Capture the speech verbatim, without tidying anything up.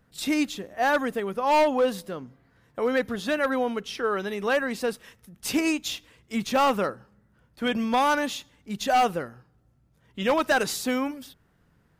Teach everything with all wisdom, that we may present everyone mature. And then he later he says, to teach each other, to admonish each other. You know what that assumes?